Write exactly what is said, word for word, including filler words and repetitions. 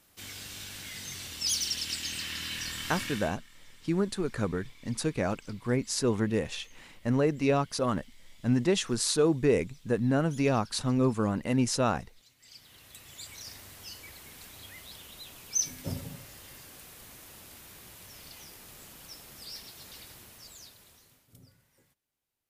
After that, he went to a cupboard and took out a great silver dish, and laid the ox on it, and the dish was so big that none of the ox hung over on any side.